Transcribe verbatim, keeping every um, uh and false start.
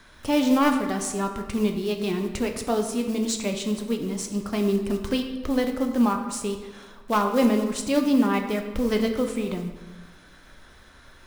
Occasion offered us the opportunity again to expose the administration's weakness in claiming complete political democracy while women were still denied their political freedom.